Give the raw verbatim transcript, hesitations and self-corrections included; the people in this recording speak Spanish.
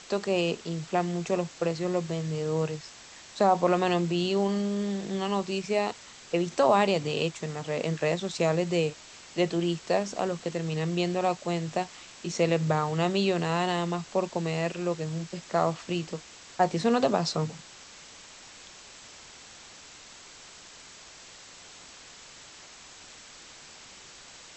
visto que inflan mucho los precios los vendedores. O sea, por lo menos vi un- una noticia, he visto varias, de hecho, en las re- en redes sociales de, de turistas a los que terminan viendo la cuenta y se les va una millonada nada más por comer lo que es un pescado frito. ¿A ti eso no te pasó?